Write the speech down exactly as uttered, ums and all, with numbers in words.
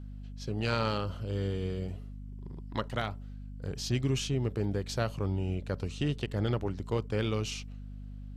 σε μια ε, μακρά ε, σύγκρουση με πενηνταεξάχρονη κατοχή και κανένα πολιτικό τέλος